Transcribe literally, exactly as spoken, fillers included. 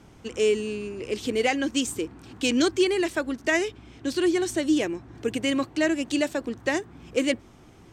El, el general nos dice que no tiene las facultades, nosotros ya lo sabíamos, porque tenemos claro que aquí la facultad es del